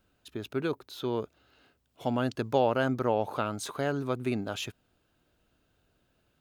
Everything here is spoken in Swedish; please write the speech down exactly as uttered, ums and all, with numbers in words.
spelsprodukt så har man inte bara en bra chans själv att vinna